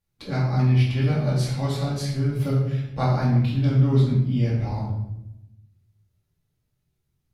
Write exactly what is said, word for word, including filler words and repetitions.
der eine Stelle als Haushaltshilfe bei einem kinderlosen Ehepaar.